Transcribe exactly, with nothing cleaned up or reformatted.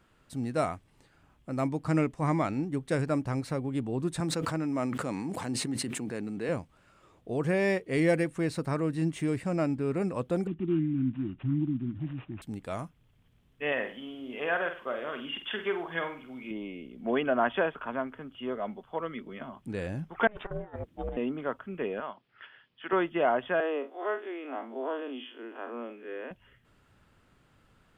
있습니다. 남북한을 포함한 육자회담 당사국이 모두 참석하는 만큼 관심이 집중됐는데요. 올해 에이알에프에서 다뤄진 주요 현안들은 어떤 것들이 있는지 정리를 좀 해주시겠습니까? 네, 이 에이알에프가요 이십칠 개국 회원국이 모이는 아시아에서 가장 큰 지역 안보 포럼이고요. 네. 북한의 참여는 의미가 큰데요. 주로 이제 아시아의 포괄적인 안보 관련 이슈를 다루는데